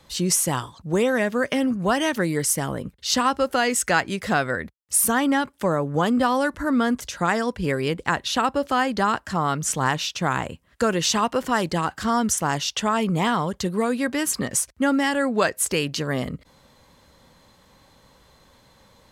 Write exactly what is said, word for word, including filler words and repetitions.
you sell. Wherever and whatever you're selling, Shopify's got you covered. Sign up for a one dollar per month trial period at shopify.com slash try. Go to shopify.com slash try now to grow your business, no matter what stage you're in.